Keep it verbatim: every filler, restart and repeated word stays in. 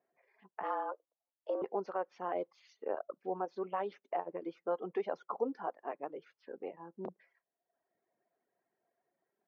Äh, in unserer Zeit, äh, wo man so leicht ärgerlich wird und durchaus Grund hat, ärgerlich zu werden